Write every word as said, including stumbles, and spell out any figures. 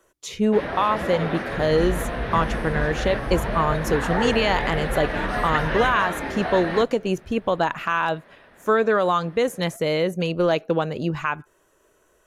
too often because entrepreneurship is on social media and it's like on blast. People look at these people that have further along businesses, maybe like the one that you have